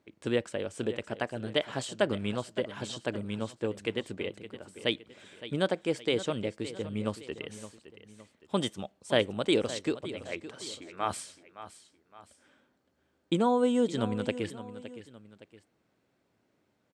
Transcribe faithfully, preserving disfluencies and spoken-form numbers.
つぶやく際はすべてカタカナで、ハッシュタグミノステ、ハッシュタグミノステをつけてつぶやいてください。ミノタケステーション略してミノステです。本日も最後までよろしくお願いいたします。井上裕二のミノタケス